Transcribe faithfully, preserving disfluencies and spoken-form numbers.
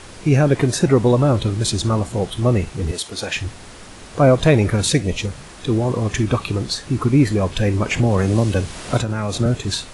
He had a considerable amount of Missus Malithorpe's money in his possession. By obtaining her signature to one or two documents he could easily obtain much more in London at an hour's notice.